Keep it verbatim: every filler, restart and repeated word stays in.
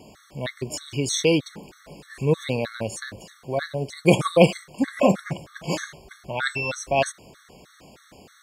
Now it's his cage moving, and I said, why don't you go away? I was fast.